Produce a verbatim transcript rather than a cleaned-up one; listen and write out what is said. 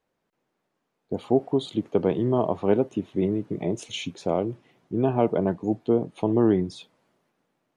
Der Fokus liegt dabei immer auf relativ wenigen Einzelschicksalen innerhalb einer Gruppe von Marines.